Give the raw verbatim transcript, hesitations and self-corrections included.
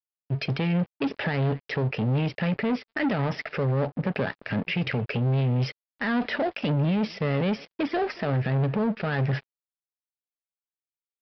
to do is play Talking Newspapers and ask for the Black Country Talking News. Our Talking News service is also available via the